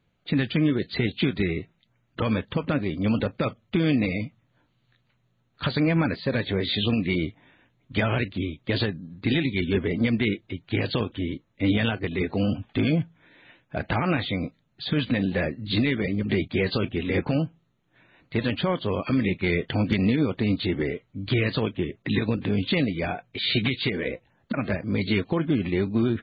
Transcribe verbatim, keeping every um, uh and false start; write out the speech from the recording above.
진짜 중요해 제주대 도매 톱다게 너무도 딱 뛰네 가성에만 세라지와 시송디 야가르기 계속 딜리게 예배 냠데 계속이 연락을 내공 뒤 다나신 수준일다 지네베 냠데 계속이 내공 대전 초조 아메리게 통진 뉴욕 된 집에 계속이 내공 등진이야 시기체에 당다 매제 고르기 내고